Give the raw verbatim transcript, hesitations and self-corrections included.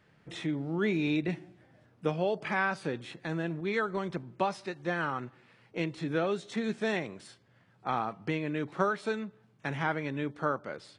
to read the whole passage, and then we are going to bust it down into those two things, uh, being a new person and having a new purpose.